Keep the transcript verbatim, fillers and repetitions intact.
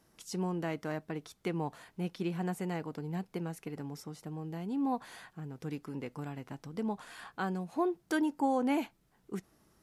基地問題とはやっぱり切っても、ね、切り離せないことになってますけれども、そうした問題にもあの取り組んでこられたと。でもあの本当にこうね、